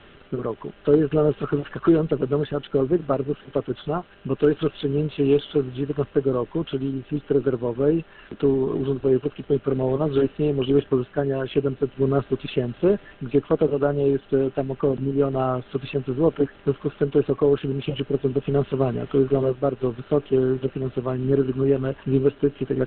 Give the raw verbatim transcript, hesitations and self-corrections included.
w tym roku. To jest dla nas trochę zaskakująca wiadomość, aczkolwiek bardzo sympatyczna, bo to jest rozstrzygnięcie jeszcze z dziewiętnastego roku, czyli z listy rezerwowej. Tu Urząd Wojewódzki poinformował nas, że istnieje możliwość pozyskania siedemset dwanaście tysięcy, gdzie kwota zadania jest tam około miliona sto tysięcy złotych. W związku z tym to jest około siedemdziesiąt procent dofinansowania. To jest dla nas bardzo wysokie dofinansowanie. Nie rezygnujemy z inwestycji, tak jak